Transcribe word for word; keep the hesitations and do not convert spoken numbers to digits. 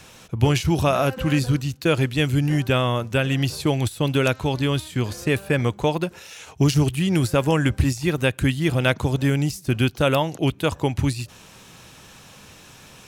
Bonjour à, à tous les auditeurs et bienvenue dans, dans l'émission Au son de l'accordéon sur C F M Cordes. Aujourd'hui, nous avons le plaisir d'accueillir un accordéoniste de talent, auteur-compositeur.